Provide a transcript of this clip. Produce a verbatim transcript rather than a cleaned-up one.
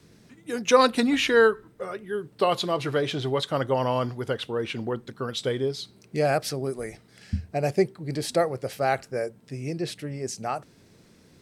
You know, John, can you share uh, your thoughts and observations of what's kind of going on with exploration, where the current state is? Yeah, absolutely. And I think we can just start with the fact that the industry is not